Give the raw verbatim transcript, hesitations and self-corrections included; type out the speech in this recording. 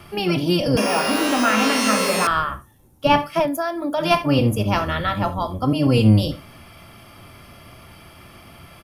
มีวิธีอื่นเหรอที่มึงจะมาให้มันทันเวลาแก๊ปแคนเซิลมึงก็เรียกวินสิแถวนั้นนะแถวหอมก็มีวินนี่